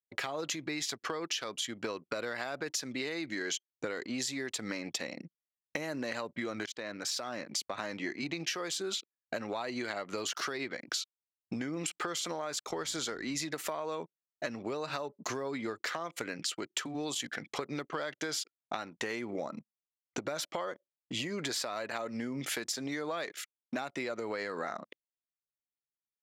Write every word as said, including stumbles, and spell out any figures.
Ecology-based approach helps you build better habits and behaviors that are easier to maintain. And they help you understand the science behind your eating choices and why you have those cravings. Noom's personalized courses are easy to follow and will help grow your confidence with tools you can put into practice on day one. The best part? You decide how Noom fits into your life, not the other way around.